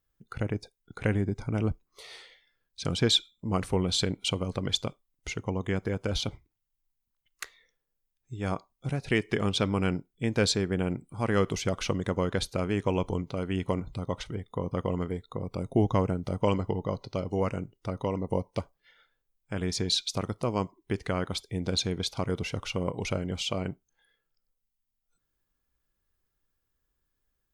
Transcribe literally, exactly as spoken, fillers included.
kredit, krediitit hänelle. Se on siis mindfulnessin soveltamista psykologiatieteessä. Ja retriitti on semmoinen intensiivinen harjoitusjakso, mikä voi kestää viikonlopun tai viikon tai kaksi viikkoa tai kolme viikkoa tai kuukauden tai kolme kuukautta tai vuoden tai kolme vuotta. Eli siis se tarkoittaa vain pitkäaikaista intensiivistä harjoitusjaksoa usein jossain